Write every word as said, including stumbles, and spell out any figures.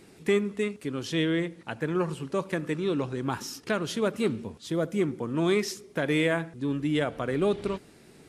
Intente que nos lleve a tener los resultados que han tenido los demás. Claro, lleva tiempo, lleva tiempo, no es tarea de un día para el otro.